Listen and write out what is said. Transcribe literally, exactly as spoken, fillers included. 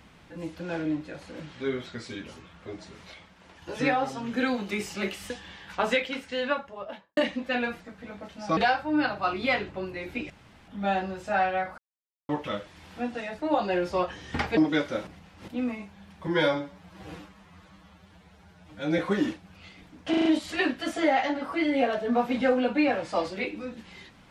nittonde vill inte jag sy. Du ska sy den, punkt slut. Alltså jag har som groddyslexi. Alltså jag kan ju skriva på eller ska fylla på så... Där får man i alla fall hjälp om det är fel. Men så här... Bort här. Vänta, jag får när du så... För... Samarbete. Jimmy. Kom igen. Energi. Kan du sluta säga energi hela tiden bara för Jola Ber och så? Så det...